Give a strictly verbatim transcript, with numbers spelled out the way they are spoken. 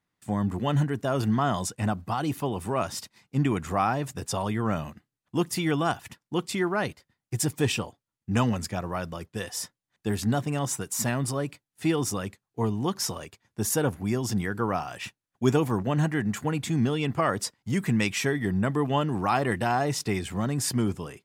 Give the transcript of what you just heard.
formed one hundred thousand miles and a body full of rust into a drive that's all your own. Look to your left. Look to your right. It's official. No one's got a ride like this. There's nothing else that sounds like, feels like, or looks like the set of wheels in your garage. With over one hundred twenty-two million parts, you can make sure your number one ride or die stays running smoothly.